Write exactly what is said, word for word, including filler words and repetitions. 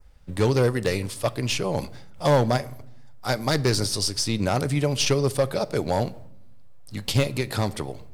Go there every day and fucking show them. Oh, my I, my business will succeed. Not if you don't show the fuck up, it won't. You can't get comfortable.